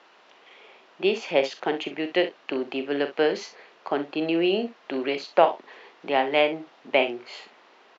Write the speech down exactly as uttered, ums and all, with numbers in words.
This has contributed to developers continuing to restock their land banks